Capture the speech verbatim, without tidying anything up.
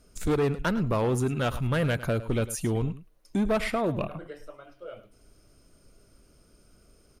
für den Anbau sind nach meiner Kalkulation überschaubar. Ich habe gestern meine Steuern bezahlt.